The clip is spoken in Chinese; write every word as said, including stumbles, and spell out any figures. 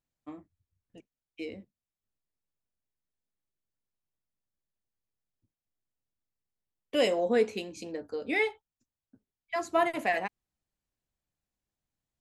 嗯，理解。对，我会听新的歌，因为像 Spotify 它